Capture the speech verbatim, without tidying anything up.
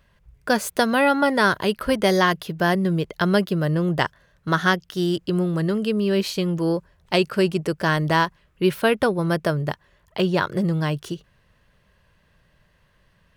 Customer ꯑꯃꯅ ꯑꯩꯈꯣꯏꯗ ꯂꯥꯛꯈꯤꯕ ꯅꯨꯃꯤꯠ ꯑꯃꯒꯤ ꯃꯅꯨꯡꯗ ꯃꯍꯥꯛꯀꯤ ꯏꯃꯨꯡ ꯃꯅꯨꯡꯒꯤ ꯃꯤꯑꯣꯏꯁꯤꯡꯕꯨ ꯑꯩꯈꯣꯏꯒꯤ ꯗꯨꯀꯥꯟꯗ ꯔꯤꯐꯔ ꯇꯧꯕ ꯃꯇꯝꯗ ꯑꯩ ꯌꯥꯝꯅ ꯅꯨꯡꯉꯥꯏꯈꯤ ꯫